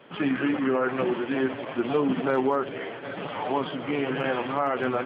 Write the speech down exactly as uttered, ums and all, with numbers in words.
T V, you already know what it is. The news network. Once again, man, I'm higher than I